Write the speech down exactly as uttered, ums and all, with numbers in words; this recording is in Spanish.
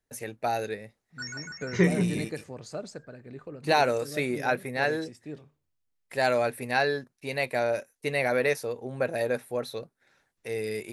hacia el padre. Ujú, pero el padre tiene que Y esforzarse para que el hijo lo tenga y claro, pueda, sí, y al él pueda final, existir. claro, al final tiene que, ha- tiene que haber eso, un verdadero esfuerzo. eh,